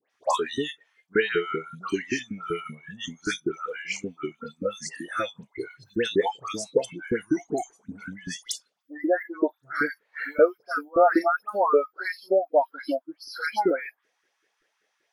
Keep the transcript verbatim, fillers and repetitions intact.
Montpellier, mais euh, d'origine, euh, vous êtes de la région de Danemark, donc euh, c'est bien des représentants des faits locaux de la musique. Exactement. Là où ça va, et maintenant, euh, pression, voire pression plus pression, mais